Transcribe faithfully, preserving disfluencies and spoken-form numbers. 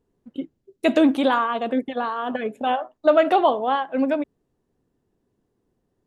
กิการ์ตูนกีฬาการ์ตูนกีฬาหน่อยครับแล้วมันก็บอกว่ามันก็มี